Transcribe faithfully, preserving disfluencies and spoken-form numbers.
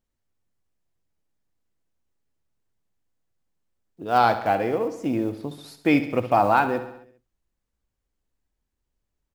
Ah, cara, eu assim, eu sou suspeito pra falar, né?